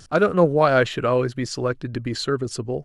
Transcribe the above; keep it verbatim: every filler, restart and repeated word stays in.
I don't know why I should always be selected to be serviceable.